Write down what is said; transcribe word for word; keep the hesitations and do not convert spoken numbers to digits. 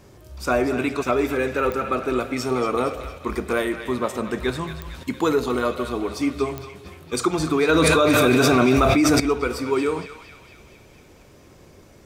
Sabe bien rico, sabe diferente a la otra parte de la pizza, la verdad, porque trae pues bastante queso y puedes oler otro saborcito. Es como si tuvieras dos cosas diferentes en la misma pizza, así lo percibo yo.